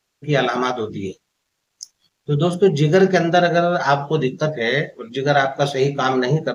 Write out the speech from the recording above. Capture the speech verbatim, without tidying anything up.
की अलामत होती है। तो दोस्तों जिगर के अंदर अगर आपको दिक्कत है और जिगर आपका सही काम नहीं कर